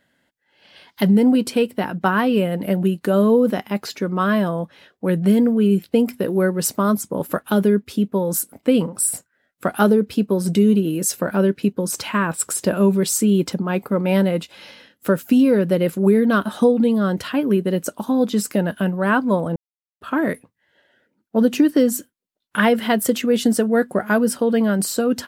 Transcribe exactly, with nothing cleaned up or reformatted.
And then we take that buy-in and we go the extra mile where then we think that we're responsible for other people's things, for other people's duties, for other people's tasks to oversee, to micromanage, for fear that if we're not holding on tightly, that it's all just going to unravel and part. Well, the truth is, I've had situations at work where I was holding on so